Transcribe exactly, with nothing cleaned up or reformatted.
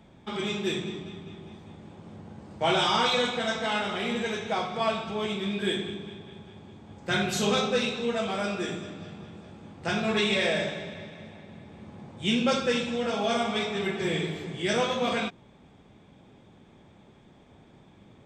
விரிந்து பல ஆயிரக்கணக்கான மைல்களுக்கு அப்பால் போய் நின்று தன் சுகத்தை கூட மறந்து தன்னுடைய இன்பத்தை கூட ஓரம் வைத்துவிட்டு இரவு பகல்